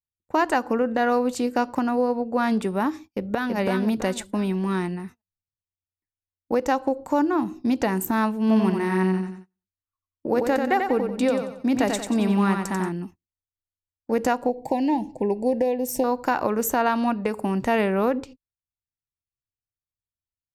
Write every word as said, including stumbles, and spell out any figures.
Kwata ku ludda lw'obukiikakkono bw'obugwanjuba ebbanga lya mita kikumi mu ana. Weta ku kkono mita nsanvu mu munaana. Wetodde ku ddyo mita kikumi mu ataano. Weta ku kkono ku luguudo olusooka olusalamodde ku Ntale Road